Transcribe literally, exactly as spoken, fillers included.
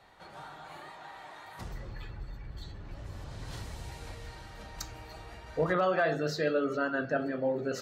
Okay, well guys, this trailer is done, and tell me about this